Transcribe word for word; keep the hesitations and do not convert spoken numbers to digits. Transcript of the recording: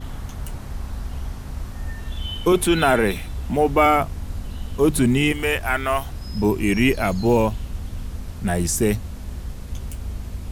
Otu narị mụbaa otu n'ime anọ bụ iri abụọ na ise.